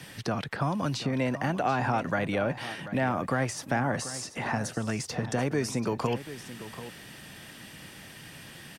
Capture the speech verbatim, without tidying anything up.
dot com on TuneIn and iHeartRadio. Now, Grace Farris has released her debut single called